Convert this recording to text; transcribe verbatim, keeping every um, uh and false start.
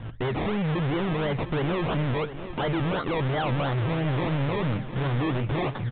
It seems to be the only explanation, but I did not know how my hands on Norton was really talking.